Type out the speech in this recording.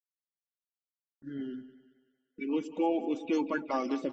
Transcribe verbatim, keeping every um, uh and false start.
हम्म। फिर उसको उसके ऊपर डाल दे सब